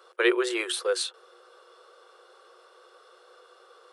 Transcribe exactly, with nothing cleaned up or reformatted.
but it was useless.